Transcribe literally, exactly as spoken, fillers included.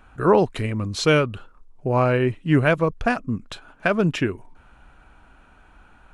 Girl came and said, "Why, you have a patent, haven't you?"